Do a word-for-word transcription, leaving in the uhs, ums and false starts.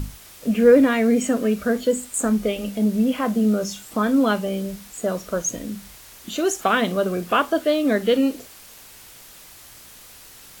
Drew and I recently purchased something, and we had the most fun-loving salesperson. She was fine, whether we bought the thing or didn't.